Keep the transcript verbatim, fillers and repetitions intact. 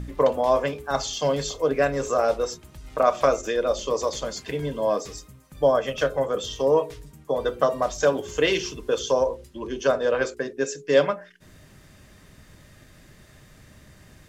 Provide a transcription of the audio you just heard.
e promovem ações organizadas para fazer as suas ações criminosas. Bom, a gente já conversou com o deputado Marcelo Freixo, do pessoal do Rio de Janeiro, a respeito desse tema.